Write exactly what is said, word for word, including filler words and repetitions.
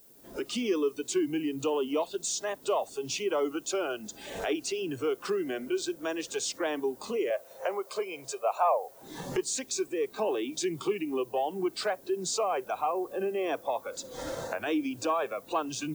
The keel of the two million dollar yacht had snapped off and she had overturned. eighteen of her crew members had managed to scramble clear and were clinging to the hull. But six of their colleagues, including Le Bon, were trapped inside the hull in an air pocket. A Navy diver plunged into